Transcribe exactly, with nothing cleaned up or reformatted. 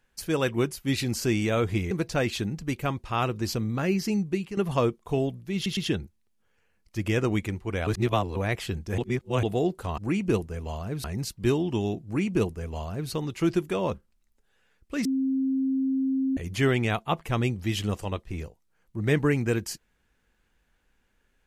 Phil Edwards, Vision C E O here. Invitation to become part of this amazing beacon of hope called Vision. Together we can put our to action to help people of all kinds rebuild their lives, build or rebuild their lives on the truth of God. Please during our upcoming Vision-a-thon appeal, remembering that it's